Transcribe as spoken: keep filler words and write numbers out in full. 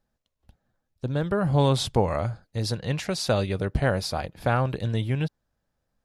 The member Holospora is an intracellular parasite found in the unicellular